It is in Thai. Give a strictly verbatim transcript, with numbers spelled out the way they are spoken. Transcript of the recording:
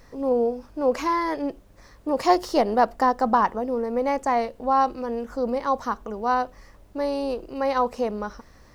หนูหนูแค่หนูแค่เขียนแบบกากบาทว่าหนูเลยไม่แน่ใจว่ามันคือไม่เอาผักหรือว่าไม่ไม่เอาเค็มอะค่ะ